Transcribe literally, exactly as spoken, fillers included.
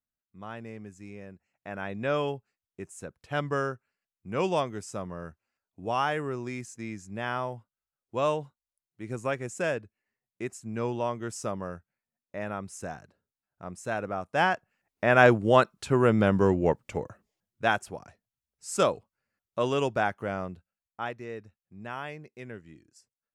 My name is Ian, and I know it's September, no longer summer. Why release these now? Well, because like I said, it's no longer summer, and I'm sad. I'm sad about that, and I want to remember Warped Tour. That's why. So, a little background. I did nine interviews